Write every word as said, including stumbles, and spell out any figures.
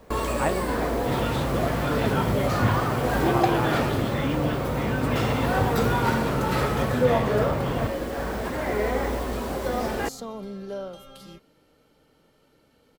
So in love, keep